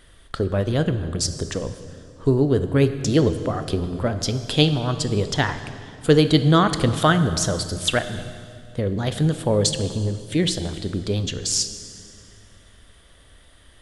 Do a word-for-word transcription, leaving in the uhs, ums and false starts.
quickly by the other members of the drove, who, with a great deal of barking and grunting, came on to the attack, for they did not confine themselves to threatening, their life in the forest making them fierce enough to be dangerous.